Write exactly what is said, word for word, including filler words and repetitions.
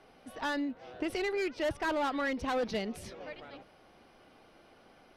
Um, this interview just got a lot more intelligent.